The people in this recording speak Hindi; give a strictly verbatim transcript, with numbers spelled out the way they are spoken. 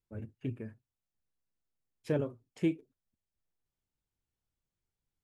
भाई ठीक है। चलो ठीक।